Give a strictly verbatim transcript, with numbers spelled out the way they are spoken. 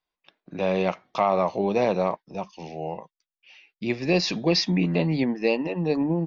La yeqqaṛeɣ urar-a d aqbur, yebda seg wasmi i llan yimdanen rennun-d.